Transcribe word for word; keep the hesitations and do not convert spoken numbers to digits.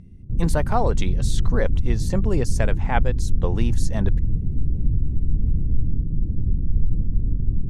In psychology, a script is simply a set of habits, beliefs, and opinions.